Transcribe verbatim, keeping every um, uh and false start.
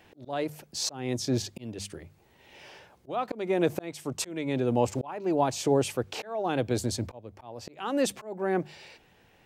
life sciences industry. Welcome again, and thanks for tuning into the most widely watched source for Carolina business and public policy. On this program,